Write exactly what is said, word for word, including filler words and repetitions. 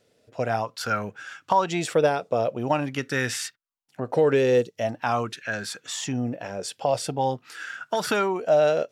put out. So apologies for that, but we wanted to get this recorded and out as soon as possible. Also, uh,